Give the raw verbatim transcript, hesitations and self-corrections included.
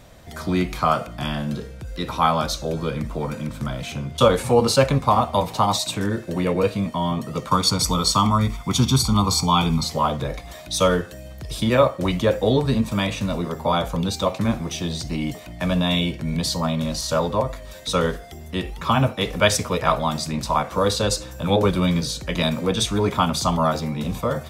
clear cut and it highlights all the important information. So for the second part of task two, we are working on the process letter summary, which is just another slide in the slide deck. So here we get all of the information that we require from this document, which is the M and A miscellaneous sell doc. So it kind of it basically outlines the entire process. And what we're doing is, again, we're just really kind of summarizing the info.